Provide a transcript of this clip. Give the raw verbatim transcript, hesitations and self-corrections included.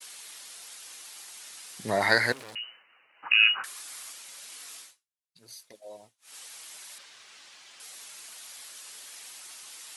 ما حاجة حلوة. يا اسطى